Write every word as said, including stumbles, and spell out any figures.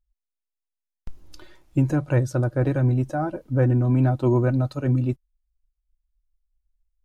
Intrapresa la carriera militare, venne nominato governatore militare.